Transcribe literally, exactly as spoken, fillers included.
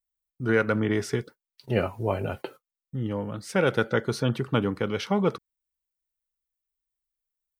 az érdemi részét. Ja, yeah, why not? Jól van. Szeretettel köszöntjük nagyon kedves hallgatók.